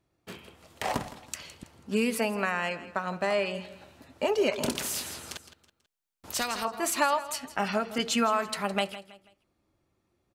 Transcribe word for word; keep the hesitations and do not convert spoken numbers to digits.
using my Bombay India inks. So I hope this helped. I hope that you all try to make